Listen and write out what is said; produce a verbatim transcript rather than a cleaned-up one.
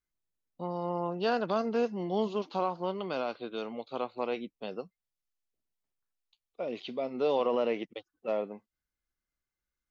Aa, yani ben de Munzur taraflarını merak ediyorum. O taraflara gitmedim. Belki ben de oralara gitmek isterdim.